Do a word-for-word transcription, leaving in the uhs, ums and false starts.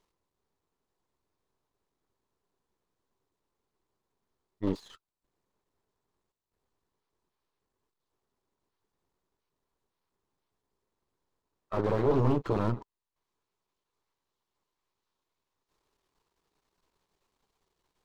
Isso. Agrega muito, né?